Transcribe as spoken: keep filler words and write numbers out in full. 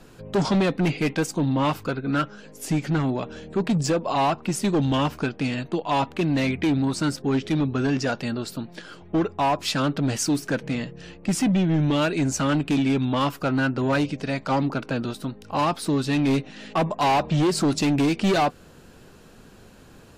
तो हमें अपने हेटर्स को माफ करना सीखना होगा, क्योंकि जब आप किसी को माफ करते हैं तो आपके नेगेटिव इमोशंस पॉजिटिव में बदल जाते हैं दोस्तों, और आप शांत महसूस करते हैं। किसी भी बीमार इंसान के लिए माफ करना दवाई की तरह काम करता है दोस्तों। आप सोचेंगे अब आप ये सोचेंगे कि आप